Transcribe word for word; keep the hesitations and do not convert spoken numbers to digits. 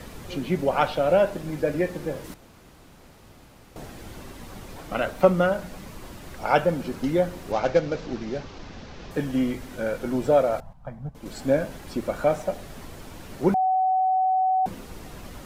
باش نجيبوا عشرات الميداليات الذهبية. معناها فما عدم جدية وعدم مسؤولية اللي الوزارة قيمته سنة بصفة خاصة.